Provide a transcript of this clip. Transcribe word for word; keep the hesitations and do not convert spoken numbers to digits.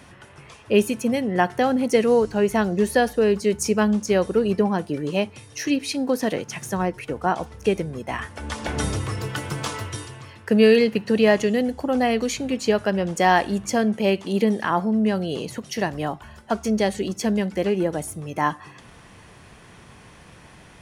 에이씨티는 락다운 해제로 더 이상 뉴사우스웨일즈 지방 지역으로 이동하기 위해 출입 신고서를 작성할 필요가 없게 됩니다. 금요일 빅토리아주는 코로나십구 신규 지역 감염자 이천백칠십구 명이 속출하며 확진자 수 이천 명대를 이어갔습니다.